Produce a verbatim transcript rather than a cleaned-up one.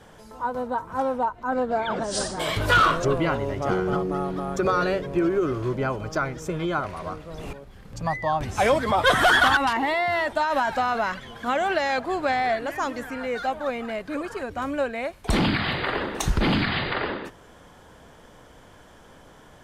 啊不不啊不不啊不不啊不不。รูปอย่างนี้เลยจ้าเนาะจะมาเลยပြိုပြီးလို့รูปอย่างผมจ้างสิ่งนี้ยากมาปะจะมาตัวพี่ไอ้โอ้ดิมาตัวป่ะเฮ้ตัวป่ะตัวป่ะงารู้เลยคู่ไปแล้วสั่งกินสิ่งนี้ตัวป่วยเนี่ยถึงวิชิวตัวมันเลย